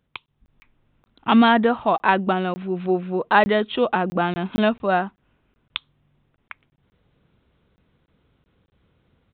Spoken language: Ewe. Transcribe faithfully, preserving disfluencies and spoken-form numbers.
Ame aɖe xɔ agbalẽ vovovo aɖe tso agbalẽxlẽƒea.